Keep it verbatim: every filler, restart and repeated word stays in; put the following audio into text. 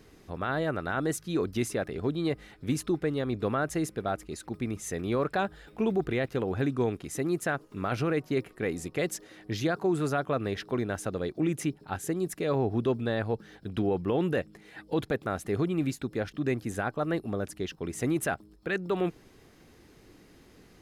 mája na námestí o desiatej hodine vystúpeniami domácej speváckej skupiny Seniorka, klubu priateľov Heligónky Senica, mažoretiek Crazy Cats, žiakov zo základnej školy na Sadovej ulici a senického hudobného duo Blonde. Od pätnástej hodiny vystúpia študenti základnej umeleckej školy Senica. Pred domom